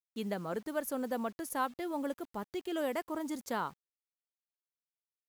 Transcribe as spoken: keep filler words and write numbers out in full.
இந்த மருத்துவர் சொன்னத மட்டும் சாப்பிட்டு உங்களுக்கு பத்து கிலோ எடை குறைஞ்சிருச்சா?